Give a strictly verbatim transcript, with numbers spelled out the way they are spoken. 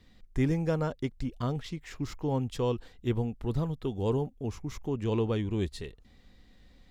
তেলেঙ্গানা একটি আংশিক শুষ্ক অঞ্চল এবং প্রধানত গরম ও শুষ্ক জলবায়ু রয়েছে।